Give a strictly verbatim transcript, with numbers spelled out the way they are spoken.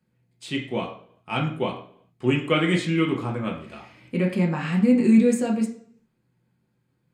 치과, 안과, 부인과 등의 진료도 가능합니다. 이렇게 많은 의료 서비스